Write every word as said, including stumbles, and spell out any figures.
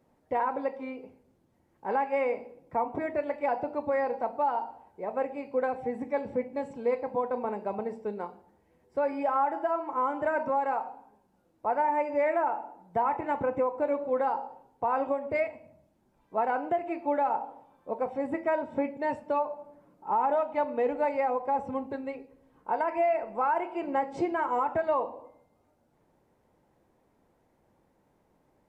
ట్యాబ్లకి అలాగే కంప్యూటర్లకి అతుక్కుపోయారు తప్ప ఎవరికి కూడా ఫిజికల్ ఫిట్నెస్ లేకపోవడం మనం గమనిస్తున్నాం. సో ఈ ఆడుదాం ఆంధ్ర ద్వారా పదహైదేళ్ల దాటిన ప్రతి ఒక్కరూ కూడా పాల్గొంటే వారందరికీ కూడా ఒక ఫిజికల్ ఫిట్నెస్తో ఆరోగ్యం మెరుగయ్యే అవకాశం ఉంటుంది. అలాగే వారికి నచ్చిన ఆటలో